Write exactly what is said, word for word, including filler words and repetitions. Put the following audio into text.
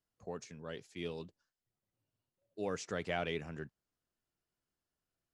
porch in right field or strike out eight hundred